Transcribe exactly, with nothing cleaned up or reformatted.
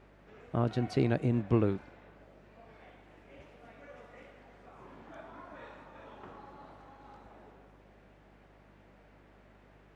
Argentina in blue.